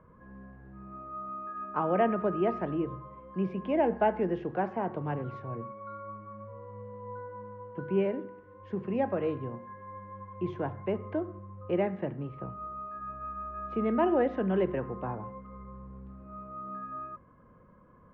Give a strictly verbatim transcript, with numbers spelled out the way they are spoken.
Ahora no podía salir, ni siquiera al patio de su casa a tomar el sol. Su piel sufría por ello y su aspecto era enfermizo. Sin embargo, eso no le preocupaba.